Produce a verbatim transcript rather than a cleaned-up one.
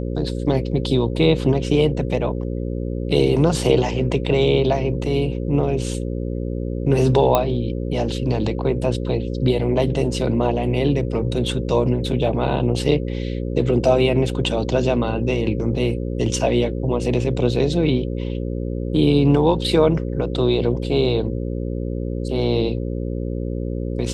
pues me, me equivoqué, fue un accidente, pero eh, no sé, la gente cree, la gente no es, no es boba y, y al final de cuentas pues vieron la intención mala en él, de pronto en su tono, en su llamada, no sé, de pronto habían escuchado otras llamadas de él donde él sabía cómo hacer ese proceso y, y no hubo opción, lo tuvieron que, que